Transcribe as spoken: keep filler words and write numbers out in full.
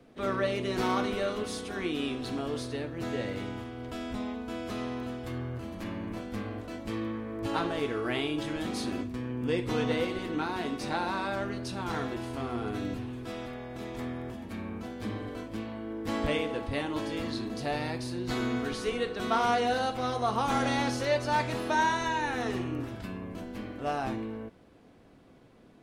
Operating audio streams most every day. I made arrangements and liquidated my entire retirement fund. Paid the penalties and taxes and proceeded to buy up all the hard assets I could find. Like